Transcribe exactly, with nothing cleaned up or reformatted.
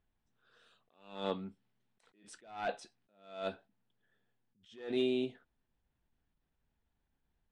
Um, it's got uh, Jenny